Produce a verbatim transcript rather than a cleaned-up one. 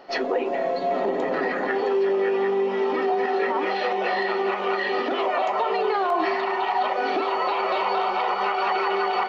Too late.